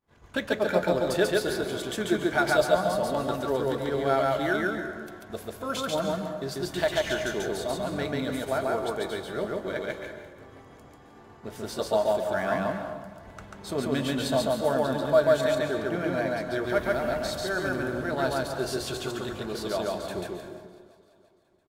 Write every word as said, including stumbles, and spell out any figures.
Picked up a couple of tips. This is just too good to pass up on, so I wanted to throw a video out here. The, the first one is the texture tool. So I'm making a flat workspace real quick. Lift this up off the ground. So as mentioned in some forums, I understand they were doing that. They were talking about experimenting and realized that this is just a ridiculously awesome tool.